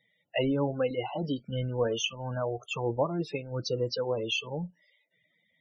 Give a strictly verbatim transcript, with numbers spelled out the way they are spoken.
اليوم الأحد اثنين وعشرين أكتوبر ألفين وثلاثة وعشرين